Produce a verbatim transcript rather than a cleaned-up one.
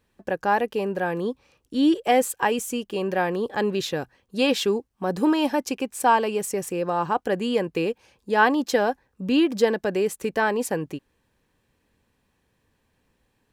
प्रकारकेन्द्राणि ई.एस्.ऐ.सी.केन्द्राणि अन्विष येषु मधुमेह चिकित्सालयस्य सेवाः प्रदीयन्ते, यानि च बीड् जनपदे स्थितानि सन्ति।